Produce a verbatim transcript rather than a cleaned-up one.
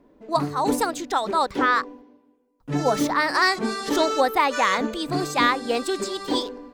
我好想去找到它。我是安安，生活在雅安避风峡研究基地。